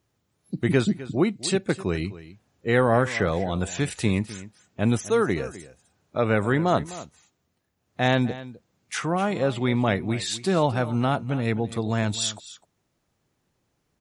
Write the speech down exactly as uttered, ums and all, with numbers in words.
Because we typically air our show on the fifteenth and the thirtieth of every month. And try as we might, we still have not been able to land